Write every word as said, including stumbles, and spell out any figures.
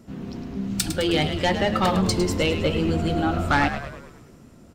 But yeah, he got that call on Tuesday that he was leaving on a Friday.